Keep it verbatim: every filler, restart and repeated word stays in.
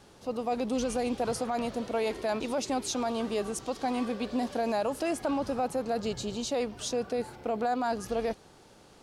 Pod uwagę duże zainteresowanie tym projektem i właśnie otrzymaniem wiedzy, spotkaniem wybitnych trenerów. To jest ta motywacja dla dzieci. Dzisiaj przy tych problemach zdrowia